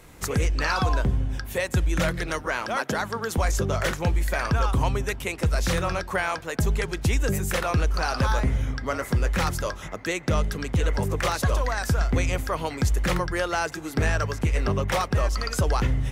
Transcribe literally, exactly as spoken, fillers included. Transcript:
So hit now when the feds will be lurking around. My driver is white so the earth won't be found. They'll call me the king cause I shit on the crown. Play two K with Jesus and sit on the cloud. Never running from the cops though. A big dog told me get up off the block though. Waiting for homies to come and realize you was mad I was getting all the guap though. So I